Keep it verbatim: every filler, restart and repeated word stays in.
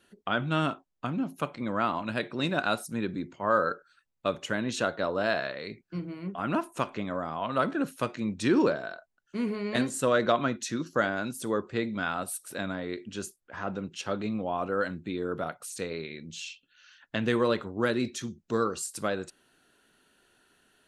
I'm not, I'm not fucking around. Heck, Lena asked me to be part of Tranny Shack L A. Mm-hmm. I'm not fucking around. I'm going to fucking do it. Mm-hmm. And so I got my two friends to wear pig masks and I just had them chugging water and beer backstage. And they were like ready to burst by the time